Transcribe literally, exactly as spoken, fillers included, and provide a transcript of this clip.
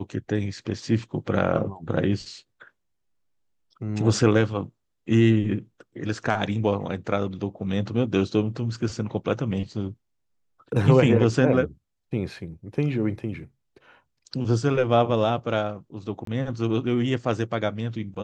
o que tem específico para para isso, que Uma- você leva e eles carimbam a entrada do documento. Meu Deus, estou me esquecendo completamente. O Enfim, você, R H, é, le- sim, sim, entendi, eu entendi. você levava lá para os documentos, eu, eu ia fazer pagamento em